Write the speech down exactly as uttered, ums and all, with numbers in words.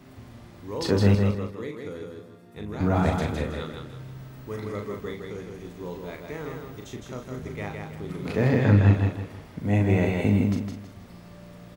to the right. When the rubber brake hood is rolled back down, it should cover the gap between the metal. Okay, and then maybe a hint